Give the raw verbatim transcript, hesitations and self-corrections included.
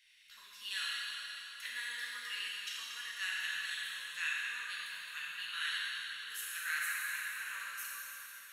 ท่องเที่ยวคณะรัฐมนตรีเห็นชอบมาตรการการเงินโครงการมอบเป็นของขวัญปีใหม่พุทธศักราชสองพันห้าร้อยหกสิบ